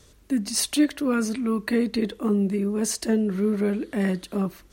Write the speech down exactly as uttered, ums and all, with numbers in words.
The district was located on the western rural edge of